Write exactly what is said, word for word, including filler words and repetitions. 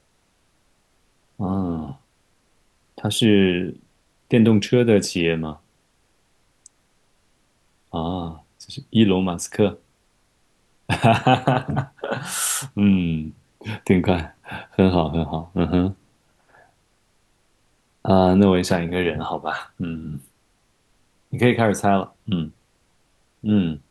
啊，它是电动车的企业吗？啊，就是伊隆马斯克。哈哈哈，嗯，挺快，很好，很好，嗯哼。啊，那我也想一个人，好吧，嗯，你可以开始猜了，嗯嗯。